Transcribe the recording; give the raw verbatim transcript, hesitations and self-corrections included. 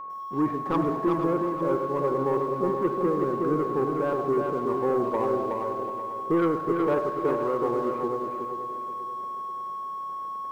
We should come to see this as one of the most interesting and beautiful chapters in the whole Bible. Here is the text of Revelation.